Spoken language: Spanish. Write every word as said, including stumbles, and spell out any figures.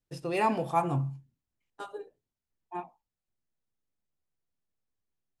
estuviera mojando. Entonces, ah,